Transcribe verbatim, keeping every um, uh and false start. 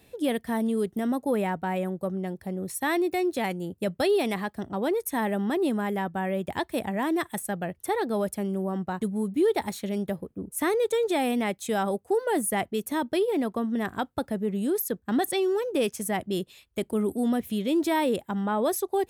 Ƙungiyar Kannywood na magoya bayan gwamnan Kano Sani Danja ne ya bayyana hakan a wani taron manema labarai da aka yi a ranar Asabar tara ga watan Nuwamba dubu biyu da ashirin da hudu. Sani Danja yana cewa hukumar zaɓe ta bayyana gwamna Abba Kabir Yusuf a matsayin wanda ya ci zaɓe da ƙuri'u mafi rinjaye, amma wasu kotunan